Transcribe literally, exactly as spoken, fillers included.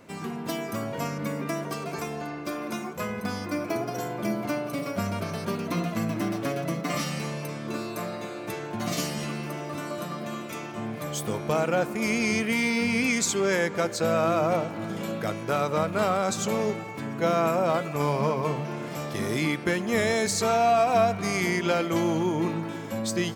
Στο παραθύρι σου έκατσα, καντάδανα σου κάνω και οι παινιές αντιλαλούν στη